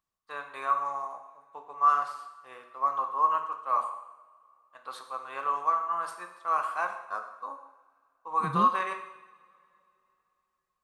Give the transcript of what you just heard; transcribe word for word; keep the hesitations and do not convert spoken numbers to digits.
estén, digamos, un poco más eh, tomando todo nuestro trabajo. Entonces, cuando ya los humanos no necesiten trabajar tanto, como que todos Ujú. deberían